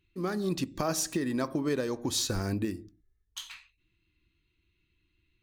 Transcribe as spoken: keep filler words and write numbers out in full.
Manyi nti Paska erina kubeerayo ku Sande?